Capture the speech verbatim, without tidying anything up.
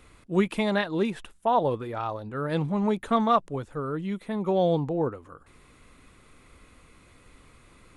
We can at least follow the islander, and when we come up with her, you can go on board of her.